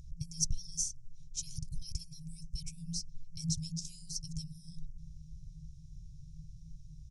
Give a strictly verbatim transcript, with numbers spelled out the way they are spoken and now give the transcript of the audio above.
In this palace, she had quite a number of bedrooms and made use of them all.